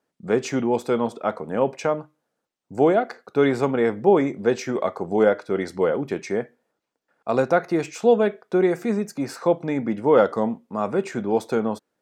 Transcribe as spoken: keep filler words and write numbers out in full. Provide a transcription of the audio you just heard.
väčšiu dôstojnosť ako neobčan, vojak, ktorý zomrie v boji, väčšiu ako vojak, ktorý z boja utečie, ale taktiež človek, ktorý je fyzicky schopný byť vojakom, má väčšiu dôstojnosť